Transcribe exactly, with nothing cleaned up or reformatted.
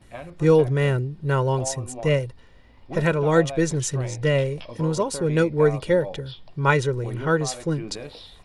The old man, now long since dead, had had a large business in his day and was also a noteworthy character, miserly and hard as flint.